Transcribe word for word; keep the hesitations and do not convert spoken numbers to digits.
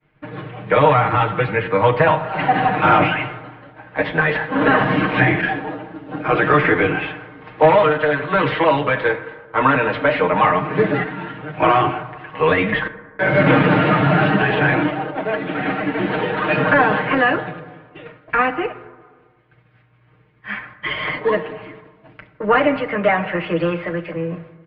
Oh, uh, how's business at the hotel? Lousy. That's nice. Thanks. How's the grocery business? Oh, it's a little slow, but uh, I'm running a special tomorrow. What on? Legs. That's nice, Sam. Uh, hello? Arthur? Look, why don't you come down for a few days so we can